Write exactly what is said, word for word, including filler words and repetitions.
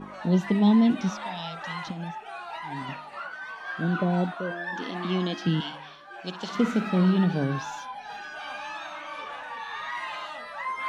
was the moment described in Genesis one, when God burned in unity with the physical universe.